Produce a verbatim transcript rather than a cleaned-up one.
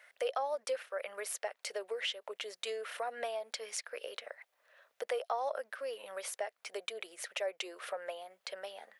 They all differ in respect to the worship which is due from man to his Creator, but they all agree in respect to the duties which are due from man to man.